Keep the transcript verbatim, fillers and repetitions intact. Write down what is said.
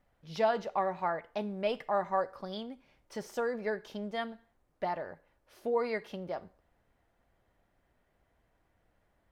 judge our heart and make our heart clean to serve your kingdom better, for your kingdom.